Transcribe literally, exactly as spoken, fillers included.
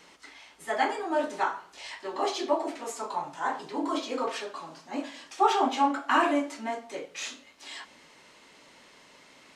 Zadanie numer dwa. Długości boków prostokąta i długość jego przekątnej tworzą ciąg arytmetyczny.